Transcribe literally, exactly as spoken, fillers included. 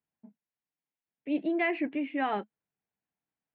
必应该是必须要